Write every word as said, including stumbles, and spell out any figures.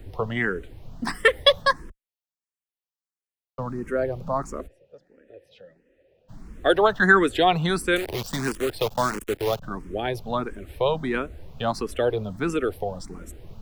premiered. Already a drag on the box office at this point. That's true. Our director here was John Huston. We've seen his work so far as the director of Wise Blood and Phobia. He also starred in The Visitor Forest List.